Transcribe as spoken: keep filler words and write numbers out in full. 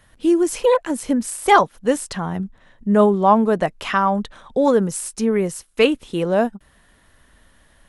He was here as himself this time, no longer the Count or the mysterious faith healer.